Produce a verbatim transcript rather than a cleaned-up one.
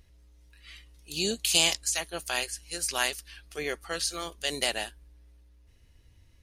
You can't sacrifice his life for your personal vendetta.